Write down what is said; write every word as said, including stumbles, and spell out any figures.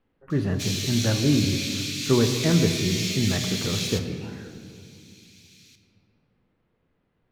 represented in Belize through its embassy in Mexico City.